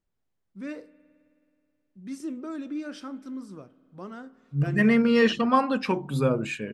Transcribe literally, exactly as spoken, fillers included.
Ve bizim böyle bir yaşantımız var. Bana yani Bedenimi yaşaman da çok güzel bir şey.